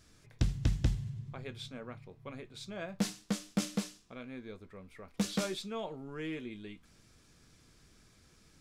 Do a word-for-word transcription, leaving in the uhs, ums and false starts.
I hear the snare rattle. When I hit the snare, I don't hear the other drums rattle. So it's not really leak.